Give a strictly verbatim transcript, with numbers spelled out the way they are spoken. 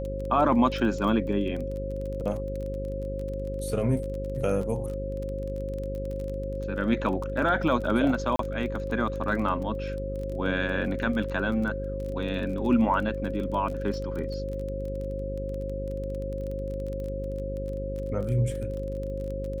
اقرب ماتش للزمالك جاي امتى؟ اه سيراميكا بكره. سيراميكا بكره. ايه رايك لو اتقابلنا سوا في اي كافتيريا واتفرجنا على الماتش ونكمل كلامنا ونقول معاناتنا دي لبعض فيس تو فيس؟ ما فيش مشكله.